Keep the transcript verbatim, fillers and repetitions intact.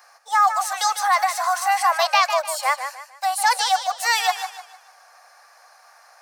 要不是溜出来的时候身上没带够钱，本小姐也不至于。